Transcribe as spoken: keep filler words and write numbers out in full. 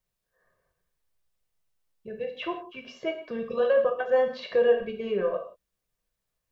Ya böyle çok yüksek duygulara bazen çıkarabiliyor.